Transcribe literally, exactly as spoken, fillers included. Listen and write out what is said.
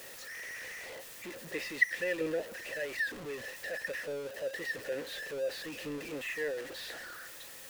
This is clearly not the case with TACAFO participants who are seeking insurance.